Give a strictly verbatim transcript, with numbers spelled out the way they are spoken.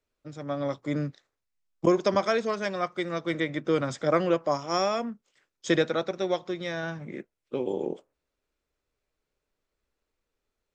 sama ngelakuin baru pertama kali soalnya saya ngelakuin ngelakuin kayak gitu. Nah sekarang udah paham, bisa diatur-atur tuh waktunya gitu.